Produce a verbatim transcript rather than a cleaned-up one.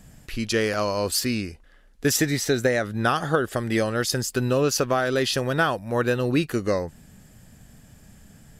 P J L L C. The city says they have not heard from the owner since the notice of violation went out more than a week ago.